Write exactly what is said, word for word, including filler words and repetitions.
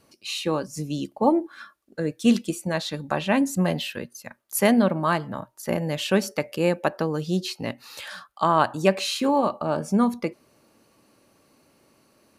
що з віком кількість наших бажань зменшується. Це нормально, це не щось таке патологічне. А якщо знов-таки